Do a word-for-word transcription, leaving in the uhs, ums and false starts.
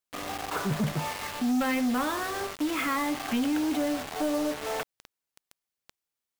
My mommy has beautiful